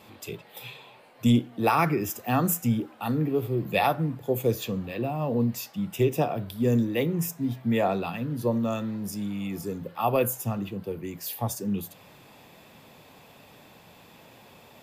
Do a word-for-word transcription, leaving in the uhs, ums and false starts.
Aktivität. Die Lage ist ernst, die Angriffe werden professioneller und die Täter agieren längst nicht mehr allein, sondern sie sind arbeitsteilig unterwegs, fast industriell.